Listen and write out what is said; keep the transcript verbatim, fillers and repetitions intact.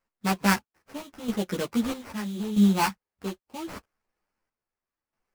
また、せんきゅうひゃくろくじゅうさんねんには、結婚